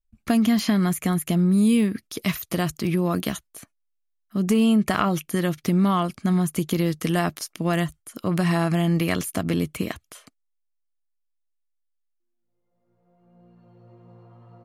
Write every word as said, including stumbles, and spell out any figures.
Kroppen kan kännas ganska mjuk efter att du yogat. Och det är inte alltid optimalt när man sticker ut i löpspåret och behöver en del stabilitet.